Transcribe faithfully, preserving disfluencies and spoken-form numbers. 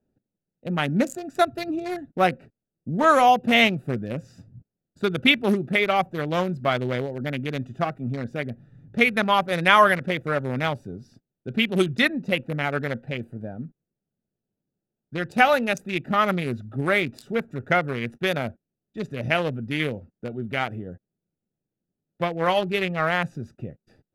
Am I missing something here? Like, we're all paying for this. So the people who paid off their loans, by the way, what we're going to get into talking here in a second, paid them off, and now we're going to pay for everyone else's. The people who didn't take them out are going to pay for them. They're telling us the economy is great, swift recovery. It's been a just a hell of a deal that we've got here. But we're all getting our asses kicked.